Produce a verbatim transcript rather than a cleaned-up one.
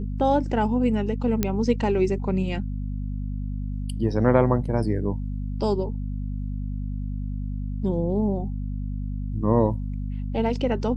Todo el trabajo final de Colombia Música lo hice con I A. Y ese no era el man que era ciego. Todo. No. No. Era el que era todo